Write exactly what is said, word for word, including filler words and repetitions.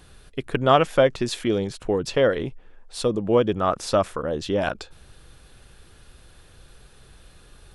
It could not affect his feelings towards Harry, so the boy did not suffer as yet.